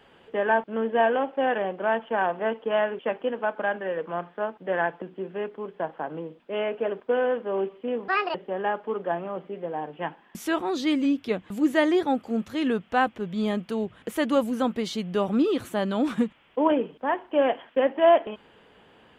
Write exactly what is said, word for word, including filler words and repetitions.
C'est là nous allons faire un grand champ avec elle. Chacune va prendre les morceaux de la cultiver pour sa famille. Et qu'elle peut aussi vendre cela pour gagner aussi de l'argent. Sœur Angélique, vous allez rencontrer le pape bientôt. Ça doit vous empêcher de dormir, ça, non? Oui, parce que c'était